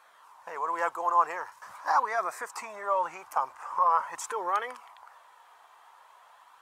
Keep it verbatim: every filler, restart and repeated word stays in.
Hey, what do we have going on here? Ah, we have a fifteen year old heat pump. Uh, it's still running.